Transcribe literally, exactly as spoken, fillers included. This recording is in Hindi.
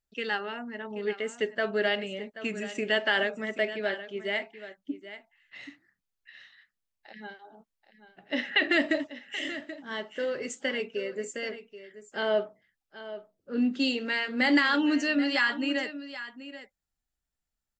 के अलावा मेरा मूवी टेस्ट इतना बुरा नहीं है कि जी सीधा तारक मेहता की बात की जाए की बात की जाए हाँ हाँ तो इस तरह के जैसे आ, आ, उनकी मैं मैं नाम मुझे याद नहीं रहता याद नहीं रहता